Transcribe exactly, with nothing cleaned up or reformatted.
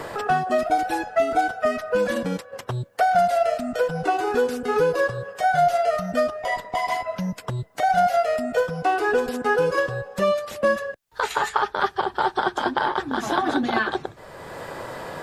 你笑什么呀？